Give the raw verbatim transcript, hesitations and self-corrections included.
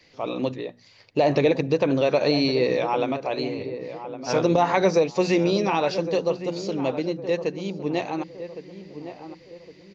على الموديل. لا، انت جالك الداتا من غير اي علامات عليها. استخدم بقى حاجه زي الفوزي مين علشان تقدر تفصل ما بين الداتا دي بناء